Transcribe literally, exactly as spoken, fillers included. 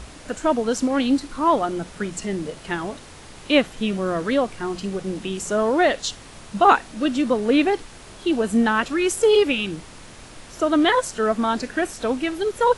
the trouble this morning to call on the pretended Count. If he were a real Count, he wouldn't be so rich. But, would you believe it? He was not receiving. So the master of Monte Cristo gives himself